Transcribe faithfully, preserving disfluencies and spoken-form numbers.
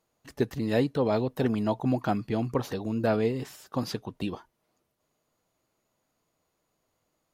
de Trinidad y Tobago terminó como campeón por segunda vez consecutiva.